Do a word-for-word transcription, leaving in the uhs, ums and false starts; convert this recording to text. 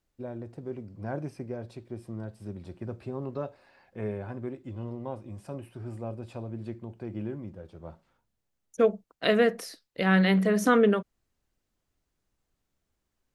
ilerlete böyle neredeyse gerçek resimler çizebilecek ya da piyanoda e, hani böyle inanılmaz insanüstü hızlarda çalabilecek noktaya gelir miydi acaba? Çok evet yani enteresan bir